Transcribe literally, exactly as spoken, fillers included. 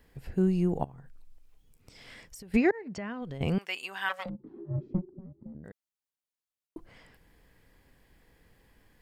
of who you are. So if you're doubting that you haven't,